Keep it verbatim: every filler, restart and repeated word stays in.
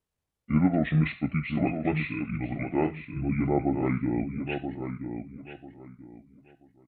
Era dels més petits de la classe i la veritat no hi anava gaire, hi anava gaire, hi anava gaire, hi anava gaire.